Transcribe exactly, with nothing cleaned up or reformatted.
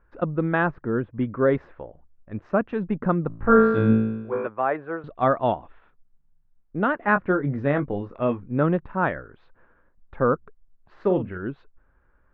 of the maskers be graceful, and such as become the person when the visors are off, not after examples of known attires, Turk, soldiers,